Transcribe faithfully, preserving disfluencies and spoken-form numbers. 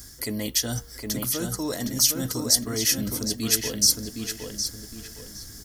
In nature, took vocal and instrumental inspiration from the Beach Boys.